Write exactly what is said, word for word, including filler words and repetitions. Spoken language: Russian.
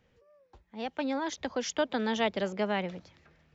а я поняла что хоть что-то нажать разговаривать